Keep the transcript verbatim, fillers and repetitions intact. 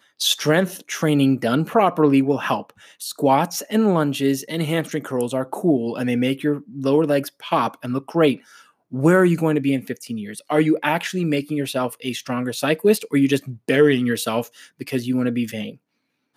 Strength training done properly will help. Squats and lunges and hamstring curls are cool, and they make your lower legs pop and look great. Where are you going to be in fifteen years? Are you actually making yourself a stronger cyclist, or are you just burying yourself because you want to be vain?